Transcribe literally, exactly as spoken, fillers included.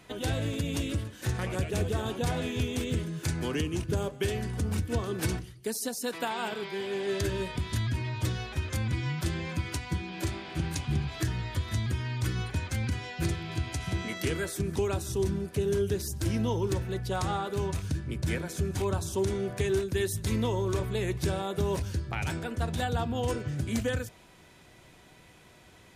Ay, ay, ay, ay, ay, morenita, ven junto a mí, que se hace tarde. Mi tierra es un corazón que el destino lo ha flechado. Mi tierra es un corazón que el destino lo ha flechado para cantarle al amor y ver